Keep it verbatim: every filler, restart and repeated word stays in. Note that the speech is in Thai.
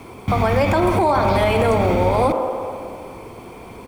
โอ้ยไม่ต้องห่วงเลยหนู